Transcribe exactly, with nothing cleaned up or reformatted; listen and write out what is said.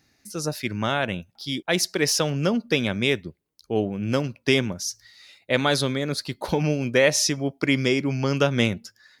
afirmarem que a expressão não tenha medo, ou não temas, é mais ou menos que como um décimo primeiro mandamento.